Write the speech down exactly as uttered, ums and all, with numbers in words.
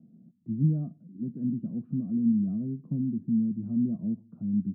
Die sind ja letztendlich auch schon alle in die Jahre gekommen. Das sind ja, die haben ja auch kein